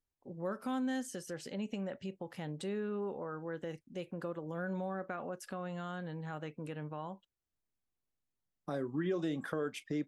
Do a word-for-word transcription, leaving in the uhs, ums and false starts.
work on this? Is there anything that people can do, or where they, they can go to learn more about what's going on and how they can get involved? I really encourage people